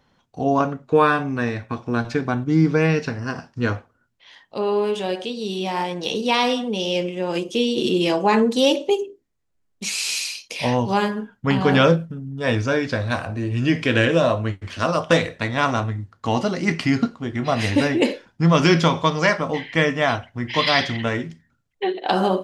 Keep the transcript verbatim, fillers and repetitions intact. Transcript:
ô ăn quan này, hoặc là chơi bắn bi ve chẳng hạn nhỉ. Ừ, rồi cái gì à, nhảy dây nè, rồi cái gì à, quăng dép ấy. Ồ, Quăng mình có ờ, nhớ nhảy dây chẳng hạn, thì hình như cái đấy là mình khá là tệ, thành ra là mình có rất là ít ký ức về cái màn nhảy dây. Nhưng mà riêng trò quăng dép là ok nha, mình quăng ai chúng đấy. ờ